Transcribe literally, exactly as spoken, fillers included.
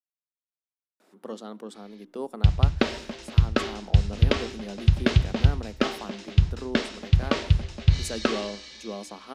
perusahaan-perusahaan gitu, kenapa saham-saham ownernya udah tinggal dikit, karena mereka funding terus, mereka bisa jual jual saham